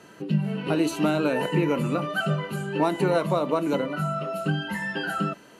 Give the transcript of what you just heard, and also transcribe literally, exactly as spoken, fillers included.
अलि smile happy गर्नु ल वान टू एप्पल बन्द गर ल